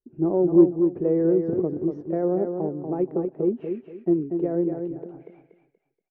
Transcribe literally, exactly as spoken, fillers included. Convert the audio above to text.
Now with players from this era are Michael H. and Gary McIntosh.